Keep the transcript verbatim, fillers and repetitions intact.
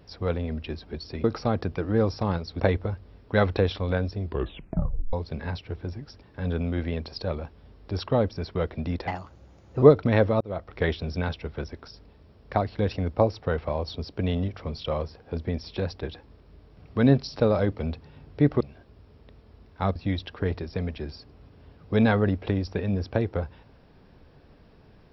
swirling images we'd see. We were excited that real science was paper, gravitational lensing, both in astrophysics and in the movie Interstellar, describes this work in detail. The work may have other applications in astrophysics. Calculating the pulse profiles from spinning neutron stars has been suggested. When Interstellar opened, people were used to create its images. We're now really pleased that in this paper,